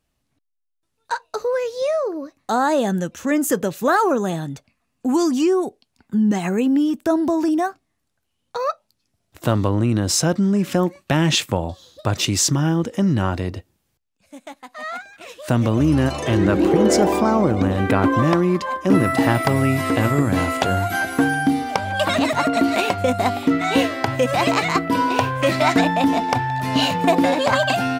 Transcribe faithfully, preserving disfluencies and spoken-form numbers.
Uh, who are you? I am the Prince of the Flowerland. Will you marry me, Thumbelina? Uh? Thumbelina suddenly felt bashful, but she smiled and nodded. Thumbelina and the Prince of Flowerland got married and lived happily ever after.